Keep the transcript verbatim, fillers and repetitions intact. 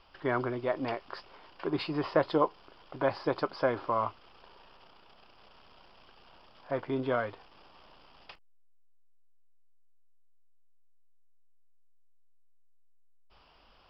screen I'm going to get next. But this is a setup, the best setup so far. Hope you enjoyed.